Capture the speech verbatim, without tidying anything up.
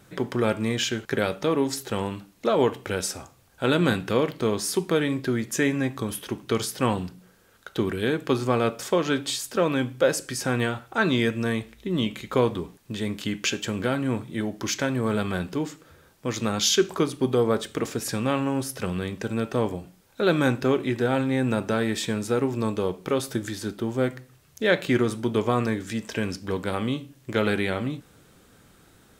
najpopularniejszych kreatorów stron dla WordPressa. Elementor to super intuicyjny konstruktor stron, który pozwala tworzyć strony bez pisania ani jednej linijki kodu. Dzięki przeciąganiu i upuszczaniu elementów można szybko zbudować profesjonalną stronę internetową. Elementor idealnie nadaje się zarówno do prostych wizytówek, jak i rozbudowanych witryn z blogami, galeriami